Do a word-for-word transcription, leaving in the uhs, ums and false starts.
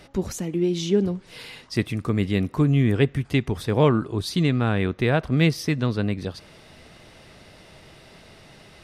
pour saluer Giono. C'est une comédienne connue et réputée pour ses rôles au cinéma et au théâtre, mais c'est dans un exercice